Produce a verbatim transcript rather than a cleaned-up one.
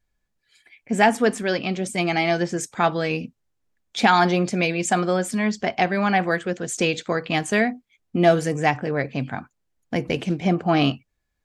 Because that's what's really interesting. And I know this is probably challenging to maybe some of the listeners, but everyone I've worked with with stage four cancer knows exactly where it came from. Like they can pinpoint